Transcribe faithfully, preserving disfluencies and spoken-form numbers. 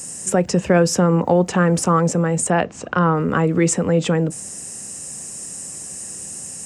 I like to throw some old-time songs in my sets. Um, I recently joined the